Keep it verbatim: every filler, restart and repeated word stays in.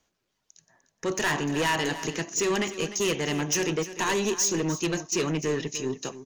Potrà rinviare l'applicazione e chiedere maggiori dettagli sulle motivazioni del rifiuto.